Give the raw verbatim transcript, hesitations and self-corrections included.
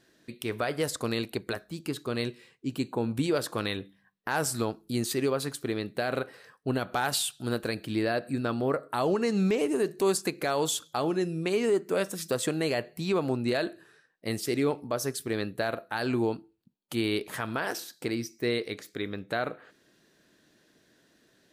que vayas con él, que platiques con él y que convivas con él. Hazlo y en serio vas a experimentar una paz, una tranquilidad y un amor, aún en medio de todo este caos, aún en medio de toda esta situación negativa mundial. En serio vas a experimentar algo que jamás creíste experimentar.